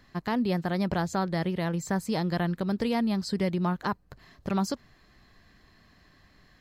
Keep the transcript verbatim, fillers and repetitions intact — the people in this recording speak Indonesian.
Akan diantaranya berasal dari realisasi anggaran kementerian yang sudah di markup, termasuk